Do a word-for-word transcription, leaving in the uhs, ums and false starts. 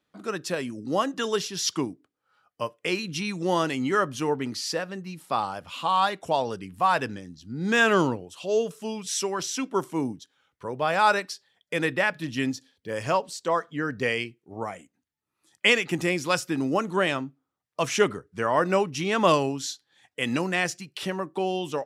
I'm going to tell you one delicious scoop of A G one, and you're absorbing seventy-five high-quality vitamins, minerals, whole food source superfoods, probiotics, and adaptogens to help start your day right. And it contains less than one gram of sugar. There are no G M Os and no nasty chemicals or